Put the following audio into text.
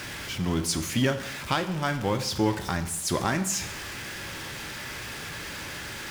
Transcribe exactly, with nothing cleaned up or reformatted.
null zu vier. Heidenheim Wolfsburg eins zu eins.